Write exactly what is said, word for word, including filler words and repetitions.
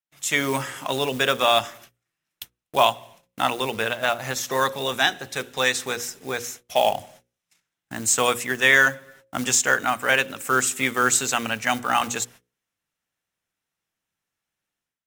to a little bit of a, well, not a little bit, a historical event that took place with, with Paul. And so if you're there, I'm just starting off right at the first few verses. I'm going to jump around just